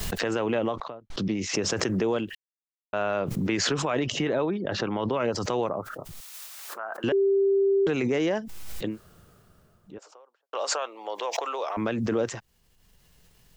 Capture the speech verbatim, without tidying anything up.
كذا وليه علاقه بسياسات الدول بيصرفوا عليه كتير قوي عشان الموضوع يتطور اسرع. فلا اللي جايه ان يتطور بشكل اسرع. الموضوع كله عمال دلوقتي